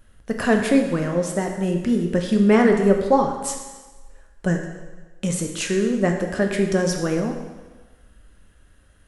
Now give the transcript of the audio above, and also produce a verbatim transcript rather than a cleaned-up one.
The country wails, that may be, but humanity applauds. But is it true that the country does wail?